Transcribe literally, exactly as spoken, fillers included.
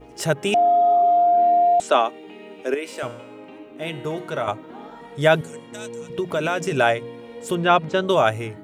छत्तीसा रेशम ऐं डोकरा या घंटा धातु कला जे लाइ सुञापिजंदो आहे।